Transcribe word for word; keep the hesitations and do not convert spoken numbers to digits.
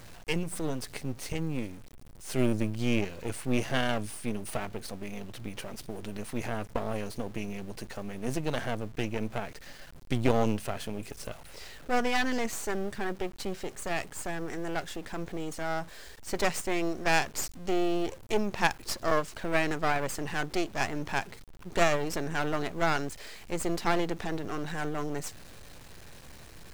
influence continue through the year, if we have, you know, fabrics not being able to be transported, if we have buyers not being able to come in, is it going to have a big impact beyond Fashion Week itself? Well, the analysts and kind of big chief execs um, in the luxury companies are suggesting that the impact of coronavirus and how deep that impact goes and how long it runs is entirely dependent on how long this